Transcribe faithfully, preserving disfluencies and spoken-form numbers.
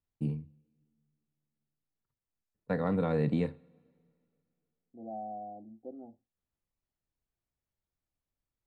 Sí, está acabando la batería. de la linterna.